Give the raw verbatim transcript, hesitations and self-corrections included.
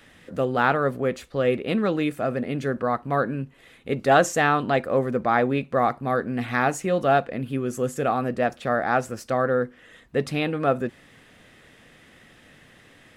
the latter of which played in relief of an injured Brock Martin. It does sound like over the bye week, Brock Martin has healed up and he was listed on the depth chart as the starter. The tandem of the